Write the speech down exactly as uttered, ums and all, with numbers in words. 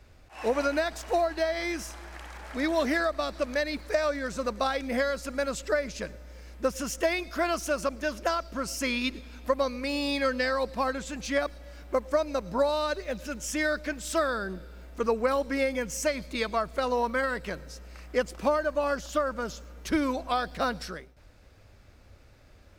Over the next four days, we will hear about the many failures of the Biden-Harris administration. The sustained criticism does not proceed from a mean or narrow partisanship, but from the broad and sincere concern for the well-being and safety of our fellow Americans. It's part of our service to our country.